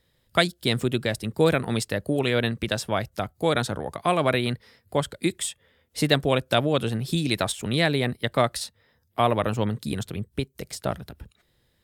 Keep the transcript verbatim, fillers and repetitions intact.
Kaikkien FutuCastin koiranomistajakuulijoiden pitäisi vaihtaa koiransa ruoka Alvariin, koska yksi, siten puolittaa vuotuisen hiilitassun jäljen, ja kaksi, Alvar on Suomen kiinnostavin Pet Tech startup.